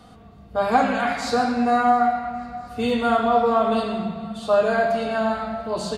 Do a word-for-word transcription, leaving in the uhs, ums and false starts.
فهل أحسننا فيما مضى من صلاتنا وصيامنا